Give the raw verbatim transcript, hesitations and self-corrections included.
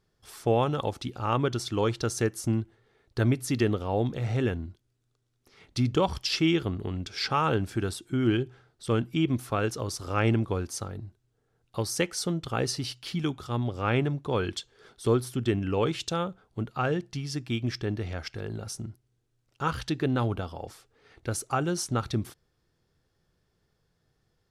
vorne auf die Arme des Leuchters setzen, damit sie den Raum erhellen. Die Dochtscheren und Schalen für das Öl sollen ebenfalls aus reinem Gold sein. Aus sechsunddreißig Kilogramm reinem Gold sollst du den Leuchter und all diese Gegenstände herstellen lassen. Achte genau darauf, dass alles nach dem